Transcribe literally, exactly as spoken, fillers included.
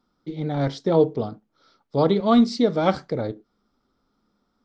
en 'n herstelplan. Waar die A N C wegkruip,